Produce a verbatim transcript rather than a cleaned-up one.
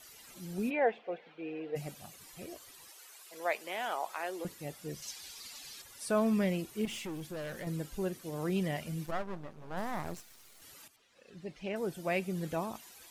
we are supposed to be the hypnotherapist. And right now, I look at this, so many issues that are in the political arena, in government laws, the tail is wagging the dog.